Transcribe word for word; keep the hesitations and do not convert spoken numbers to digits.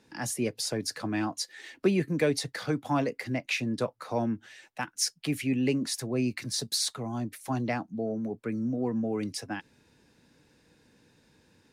as the episodes come out. But you can go to copilot connection dot com. That's give you links to where you can subscribe, find out more, and we'll bring more and more into that.